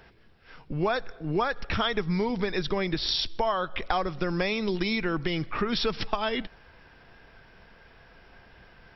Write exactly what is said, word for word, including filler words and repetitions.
What, what kind of movement is going to spark out of their main leader being crucified?